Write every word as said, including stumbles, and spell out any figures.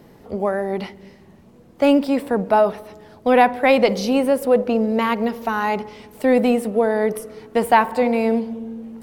word. Thank you for both. Lord, I pray that Jesus would be magnified through these words this afternoon.